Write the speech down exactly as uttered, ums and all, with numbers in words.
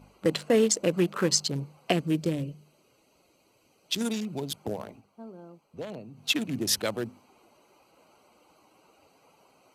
that face every Christian every day. Judy was born. Hello. Then Judy discovered